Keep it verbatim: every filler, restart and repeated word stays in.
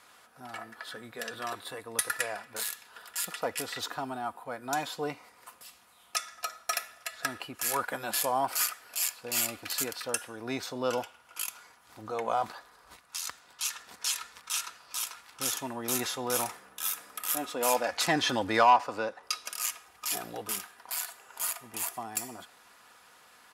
Um, so you guys ought to take a look at that. But looks like this is coming out quite nicely. Just going to keep working this off so you know you can see it start to release a little. We'll go up. This one will release a little. Eventually all that tension will be off of it and we'll be, we'll be fine. I'm going to